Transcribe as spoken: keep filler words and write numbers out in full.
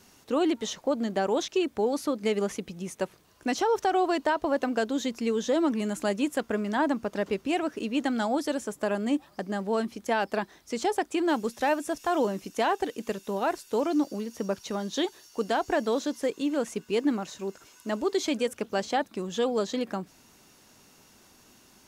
Строили пешеходные дорожки и полосу для велосипедистов. К началу второго этапа в этом году жители уже могли насладиться променадом по тропе первых и видом на озеро со стороны одного амфитеатра. Сейчас активно обустраивается второй амфитеатр и тротуар в сторону улицы Бахчеванджи, куда продолжится и велосипедный маршрут. На будущее детской площадке уже уложили комфорт.